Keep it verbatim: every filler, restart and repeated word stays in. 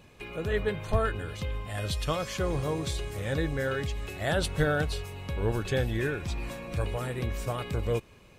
They've been partners as talk show hosts and in marriage, as parents for over ten years, providing thought-provoking